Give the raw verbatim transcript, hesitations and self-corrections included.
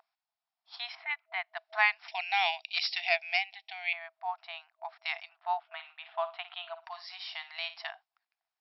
He said that the plan for now is to have mandatory reporting of their involvement before taking a position later.